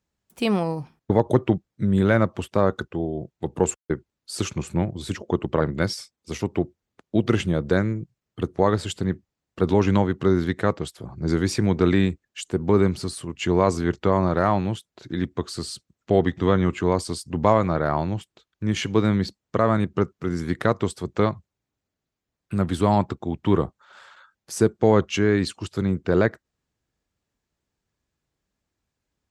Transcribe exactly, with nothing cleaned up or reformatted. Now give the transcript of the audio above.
Стимул. Това, което Милена поставя като въпрос е същностно за всичко, което правим днес, защото утрешния ден, предполага се, ще ни предложи нови предизвикателства. Независимо дали ще бъдем с очила за виртуална реалност или пък с по-обикновени очила с добавена реалност, ние ще бъдем изправени пред предизвикателствата на визуалната култура. Все повече изкуствен интелект